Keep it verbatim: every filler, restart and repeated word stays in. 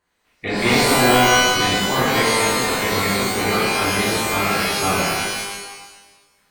El bien común le impone el respeto superior al bien humano que estaba.